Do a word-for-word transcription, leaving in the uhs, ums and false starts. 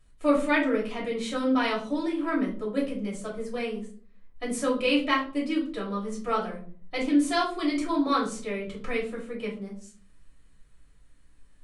For Frederick had been shown by a holy hermit the wickedness of his ways, and so gave back the dukedom of his brother, and himself went into a monastery to pray for forgiveness.